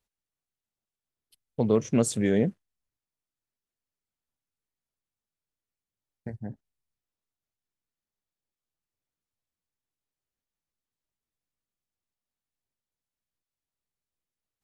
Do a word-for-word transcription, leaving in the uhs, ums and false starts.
Olur. Nasıl bir oyun? Hı hı.